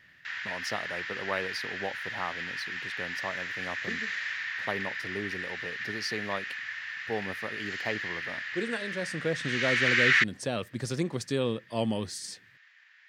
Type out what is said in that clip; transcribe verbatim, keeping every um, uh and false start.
not on Saturday, but the way that sort of Watford have, and it's sort of just go and tighten everything up and play not to lose a little bit. Does it seem like Bournemouth are either capable of that? But isn't that an interesting question as regards relegation itself? Because I think we're still almost